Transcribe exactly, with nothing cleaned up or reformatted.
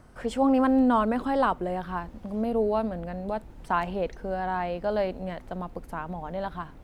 คือช่วงนี้มันนอนไม่ค่อยหลับเลยอะค่ะก็ไม่รู้ว่าเหมือนกันว่าสาเหตุคืออะไรก็เลยเนี่ยจะมาปรึกษาหมอนี่แหละค่ะ